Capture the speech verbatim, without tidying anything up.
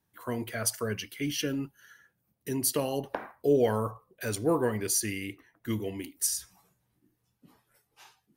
Chromecast for Education installed, or, as we're going to see, Google Meets.